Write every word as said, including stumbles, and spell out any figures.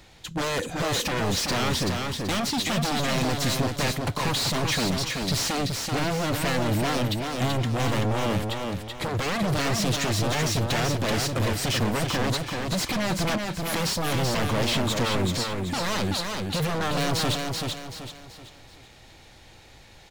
where her story started. The Ancestry D N A lets us look back across centuries to see where her family lived and where they moved. Combined with Ancestry's massive database of official records, this can open up fascinating migration stories. Who knows? Given my ancestors